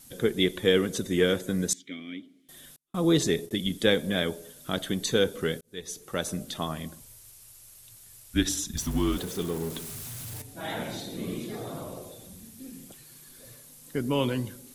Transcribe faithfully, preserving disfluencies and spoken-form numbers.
interpret the appearance of the earth and the sky? How is it that you don't know how to interpret this present time? This is the word of the Lord. Thanks be to God. Good morning.